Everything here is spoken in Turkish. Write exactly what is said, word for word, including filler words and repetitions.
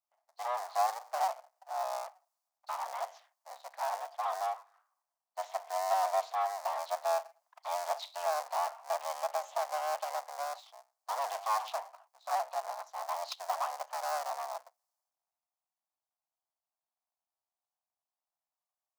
Yine özellikle e, alet, müzik aleti ama disiplinli olursan bence de en geç bir yolda belirli bir seviyeye gelebiliyorsun. Ama gitar çok zor geliyor mesela. Ben hiçbir zaman gitarı öğrenemedim.